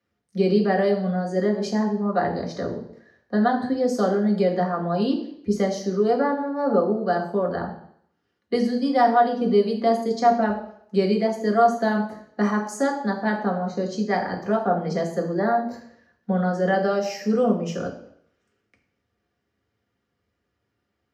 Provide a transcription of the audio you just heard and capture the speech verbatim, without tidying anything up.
گری برای مناظره به شهر ما برگشته بود و من توی سالن گردهمایی پیش از شروع برنامه به او برخوردم. به زودی در حالی که دوید دست چپم، گری دست راستم و هفتصد نفر تماشاچی در اطرافم نشسته بودند، مناظره داشت شروع می شد.